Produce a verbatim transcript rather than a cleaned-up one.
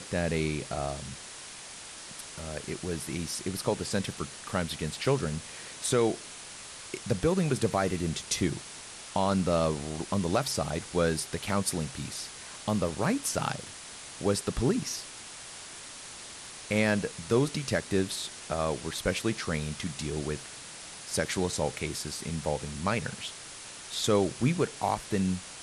that a um, uh, it was a, it was called the Center for Crimes Against Children. So the building was divided into two. On the on the left side was the counseling piece. On the right side was the police. And those detectives uh, were specially trained to deal with sexual assault cases involving minors. So we would often